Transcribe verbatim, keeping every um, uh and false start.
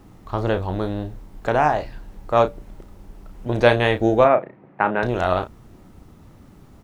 ความสำเร็จของมึงก็ได้ก็มึงจะไงกูก็ตามนั้นอยู่แล้ว